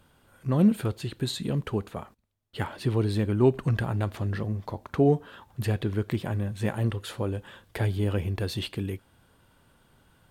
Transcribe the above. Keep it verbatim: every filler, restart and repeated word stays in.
neunundvierzig bis zu ihrem Tod war. Ja, sie wurde sehr gelobt, unter anderem von Jean Cocteau, und sie hatte wirklich eine sehr eindrucksvolle Karriere hinter sich gelegt.